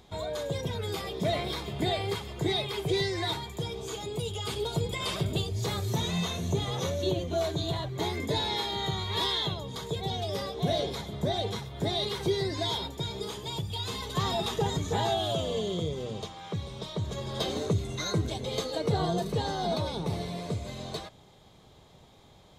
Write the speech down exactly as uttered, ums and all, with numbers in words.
Let's go, let's go.